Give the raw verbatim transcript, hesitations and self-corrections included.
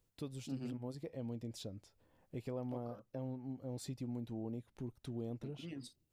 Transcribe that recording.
todos os tipos uhum. de música, é muito interessante. Aquilo é, uma, okay. é um, é um sítio muito único, porque tu entras